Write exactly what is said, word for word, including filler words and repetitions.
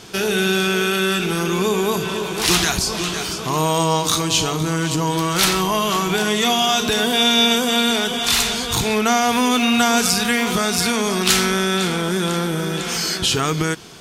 رو دو دست آخ شب جمعه ها به یادت خونمون نظری فزونه شب